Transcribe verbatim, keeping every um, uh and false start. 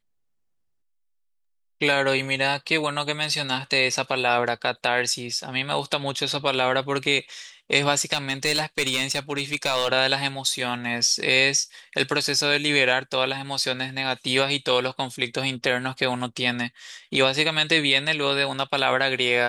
Claro, y mira, qué bueno que mencionaste esa palabra, catarsis. A mí me gusta mucho esa palabra porque es básicamente la experiencia purificadora de las emociones. Es el proceso de liberar todas las emociones negativas y todos los conflictos internos que uno tiene. Y básicamente viene luego de una palabra griega